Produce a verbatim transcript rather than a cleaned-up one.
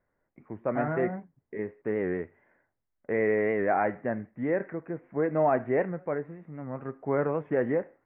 Justamente, Ah, este, eh, a- antier creo que fue, no, ayer me parece, si no mal recuerdo, sí, ayer.